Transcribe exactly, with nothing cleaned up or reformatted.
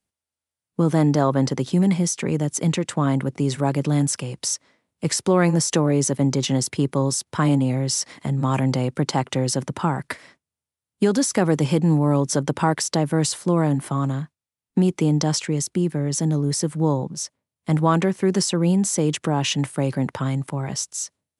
We'll then delve into the human history that's intertwined with these rugged landscapes, exploring the stories of indigenous peoples, pioneers, and modern-day protectors of the park. You'll discover the hidden worlds of the park's diverse flora and fauna, meet the industrious beavers and elusive wolves, and wander through the serene sagebrush and fragrant pine forests.